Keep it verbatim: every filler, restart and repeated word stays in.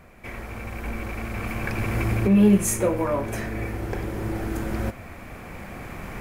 Means the world.